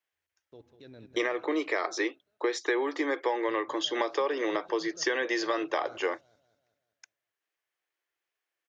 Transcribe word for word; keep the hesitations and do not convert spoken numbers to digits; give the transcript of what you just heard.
In alcuni casi, queste ultime pongono il consumatore in una posizione di svantaggio.